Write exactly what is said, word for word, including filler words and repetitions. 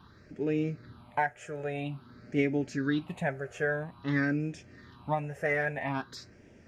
actually be able to read the temperature and run the fan at